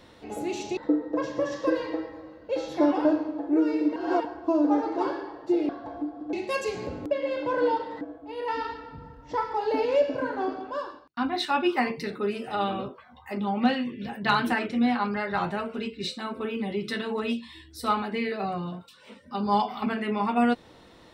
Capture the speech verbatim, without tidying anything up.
সৃষ্টি ফুসফুস করে ইশকারা রুই হরকতি কাজে বেরিয়ে পড়লো এরা সকলেই প্রণম্য। আমরা সবই ক্যারেক্টার করি। নর্মাল ডান্স আইটেমে আমরা রাধাও করি, কৃষ্ণাও করি, নারিটারও করি। সো আমাদের আমাদের মহাভারত